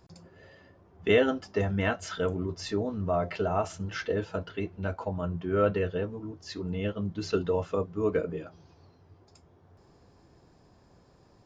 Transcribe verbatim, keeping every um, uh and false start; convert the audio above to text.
Während der Märzrevolution war Claßen stellvertretender Kommandeur der revolutionären Düsseldorfer Bürgerwehr.